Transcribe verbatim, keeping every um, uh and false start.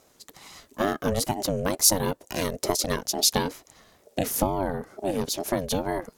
Uh, I'm just getting some mics set up and testing out some stuff before we have some friends over